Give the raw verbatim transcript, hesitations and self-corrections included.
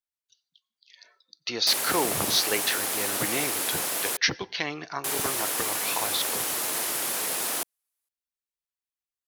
The school was later again renamed the Triple Cane Anglo-Vernacular High School.